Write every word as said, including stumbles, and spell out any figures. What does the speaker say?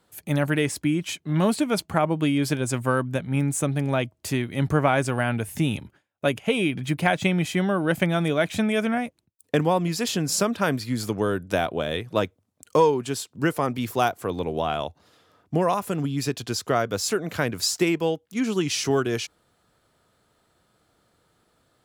In everyday speech, most of us probably use it as a verb that means something like to improvise around a theme. Like, hey, did you catch Amy Schumer riffing on the election the other night? And while musicians sometimes use the word that way, like, oh, just riff on B flat for a little while, more often we use it to describe a certain kind of stable, usually shortish,